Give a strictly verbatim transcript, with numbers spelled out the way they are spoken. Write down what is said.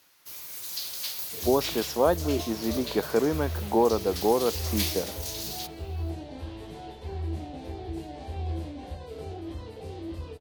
После свадьбы из великих рынок города город Питер.